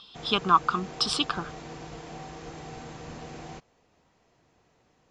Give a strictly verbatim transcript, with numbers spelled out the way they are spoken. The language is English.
He had not come to seek her.